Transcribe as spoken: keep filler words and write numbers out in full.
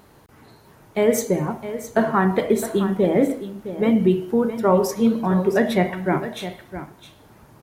Elsewhere, a hunter is impaled when Bigfoot throws him onto a jack branch.